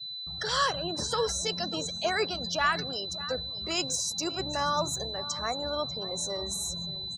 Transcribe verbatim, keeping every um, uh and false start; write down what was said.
God, I am so sick of these arrogant jagweeds with their big, stupid mouths and their tiny little penises.